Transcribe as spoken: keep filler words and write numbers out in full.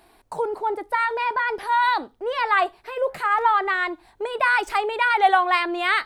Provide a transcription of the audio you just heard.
คุณควรจะจ้างแม่บ้านเพิ่มนี่อะไรให้ลูกค้ารอนานไม่ได้ใช้ไม่ได้เลยโรงแรมเนี้ย